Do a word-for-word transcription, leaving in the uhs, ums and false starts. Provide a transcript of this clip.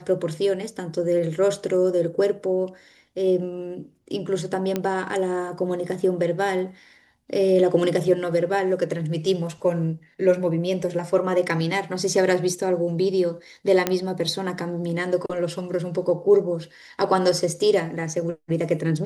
proporciones, tanto del rostro, del cuerpo, em, incluso también va a la comunicación verbal, eh, la comunicación no verbal, lo que transmitimos con los movimientos, la forma de caminar. No sé si habrás visto algún vídeo de la misma persona caminando con los hombros un poco curvos a cuando se estira, la seguridad que transmite.